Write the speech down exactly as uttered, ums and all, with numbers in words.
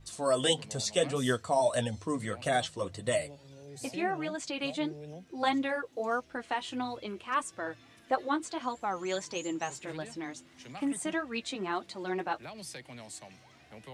for a link to schedule your call and improve your cash flow today. If you're a real estate agent, lender, or professional in Casper that wants to help our real estate investor listeners, consider reaching out to learn about